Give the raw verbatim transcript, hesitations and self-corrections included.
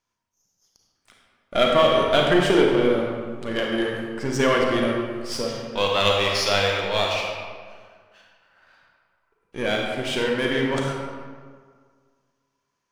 Uh, probably, I'm pretty sure they play them like every year because they always beat them. So. Well, that'll be exciting to watch. Yeah, for sure. Maybe one.